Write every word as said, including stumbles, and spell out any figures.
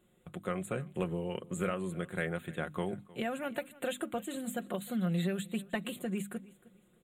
pukance, lebo zrazu sme krajina feťákov. Ja už mám tak trošku pocit, že sme sa posunuli, že už tých takýchto diskusí